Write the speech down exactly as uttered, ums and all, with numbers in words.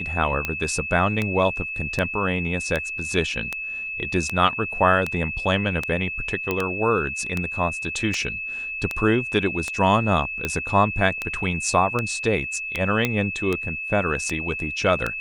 However, this abounding wealth of contemporaneous exposition, it does not require the employment of any particular words in the Constitution to prove that it was drawn up as a compact between sovereign states entering into a confederacy with each other.